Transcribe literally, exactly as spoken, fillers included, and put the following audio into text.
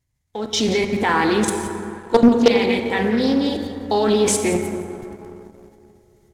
occidentali contiene tannini, oli essenziali.